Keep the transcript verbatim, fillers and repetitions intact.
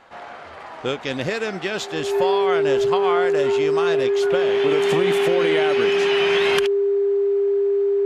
Who can hit him just as far and as hard as you might expect. With a three forty average.